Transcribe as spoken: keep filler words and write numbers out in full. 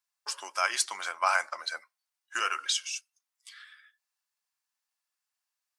perustuu tämä istumisen vähentämisen hyödyllisyys.